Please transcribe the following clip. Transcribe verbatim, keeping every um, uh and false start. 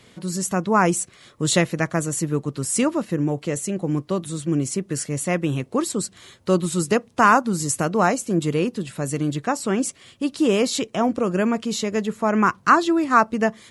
dos estaduais. O chefe da Casa Civil, Guto Silva, afirmou que, assim como todos os municípios recebem recursos, todos os deputados estaduais têm direito de fazer indicações e que este é um programa que chega de forma ágil e rápida